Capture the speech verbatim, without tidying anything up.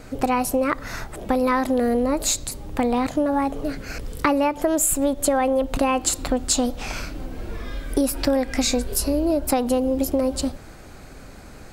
Дразня в полярную ночь полярного дня. А летом светило не прячет лучей. И столько же тянется день без ночей.